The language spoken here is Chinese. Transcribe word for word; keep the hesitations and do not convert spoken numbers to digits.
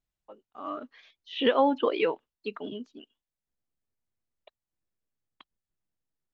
呃十欧左右一公斤。